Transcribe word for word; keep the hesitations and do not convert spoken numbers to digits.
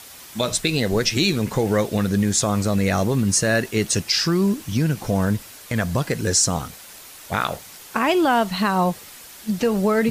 Well, speaking of which, he even co-wrote one of the new songs on the album and said it's a true unicorn and a bucket list song. Wow. I love how the word